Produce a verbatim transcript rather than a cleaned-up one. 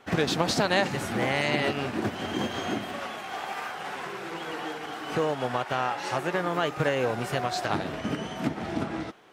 プレーしましたね。ですね、うん、今日もまた外れのないプレーを見せました。はい。